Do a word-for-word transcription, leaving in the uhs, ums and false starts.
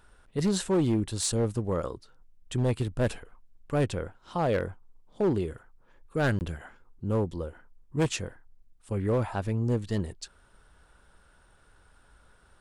It is for you to serve the world, to make it better, brighter, higher, holier, grander, nobler, richer, for your having lived in it.